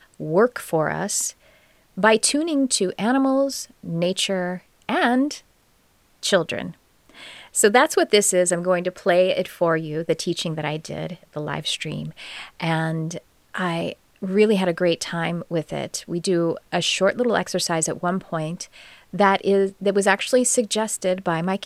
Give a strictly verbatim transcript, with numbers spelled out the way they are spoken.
work for us by tuning to animals, nature, and children. So that's what this is. I'm going to play it for you, the teaching that I did, the live stream. And I really had a great time with it. We do a short little exercise at one point that is that was actually suggested by my